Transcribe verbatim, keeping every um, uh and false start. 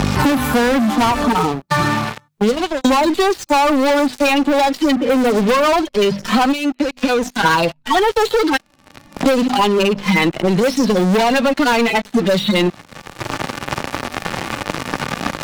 preferred platform. One of the largest Star Wars fan collections in the world is coming to Cosi. Unofficial on May tenth, and this is a one-of-a-kind exhibition